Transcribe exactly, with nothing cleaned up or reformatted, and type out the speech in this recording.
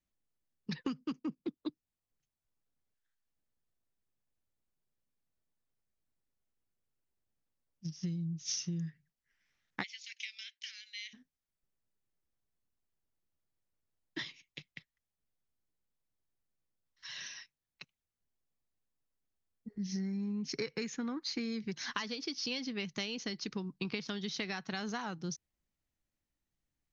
Gente. Aí você só quer matar, né? Gente, e- isso eu não tive. A gente tinha advertência, tipo, em questão de chegar atrasados.